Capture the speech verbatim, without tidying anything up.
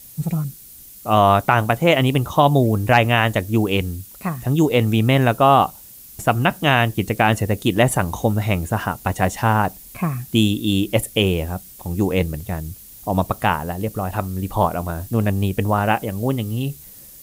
สะท้อนเอ่อต่างประเทศอันนี้เป็นข้อมูลรายงานจาก ยู เอ็น ทั้ง ยู เอ็น Women แล้วก็สำนักงานกิจการเศรษฐกิจและสังคมแห่งสหประชาชาติ ดี อี เอส เอ ครับของ ยู เอ็น เหมือนกันออกมาประกาศแล้วเรียบร้อยทำรีพอร์ตออกมานู่นนั่นนี่เป็นวาระอย่างงู้นอย่างนี้